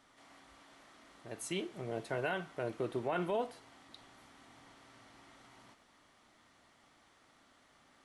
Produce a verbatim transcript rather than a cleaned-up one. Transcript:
Let's see, I'm going to turn it on. I'm going to go to one volt.